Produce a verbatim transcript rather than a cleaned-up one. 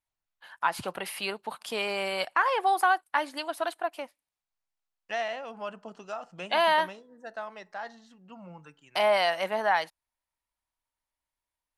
Acho que eu prefiro porque. Ah, eu vou usar as línguas todas pra quê? É, eu moro em Portugal, se bem que aqui É, também já tá uma metade de- do mundo aqui, né? é, é verdade.